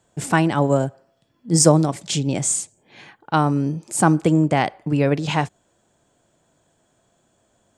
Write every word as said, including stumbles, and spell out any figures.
find our zone of genius, um, something that we already have